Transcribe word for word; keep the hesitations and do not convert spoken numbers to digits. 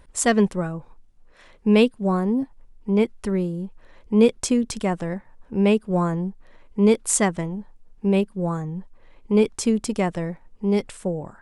Seventh row. Make one, knit three, knit two together, make one, knit seven, make one, knit two together, knit four.